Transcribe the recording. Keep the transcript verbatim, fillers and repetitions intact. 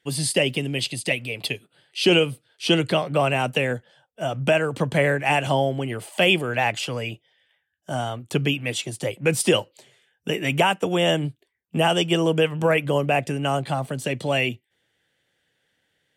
was a stake in the Michigan State game too. Should have should have gone out there uh, better prepared at home when you're favored actually um, to beat Michigan State. But still, they, they got the win. Now they get a little bit of a break going back to the non-conference they play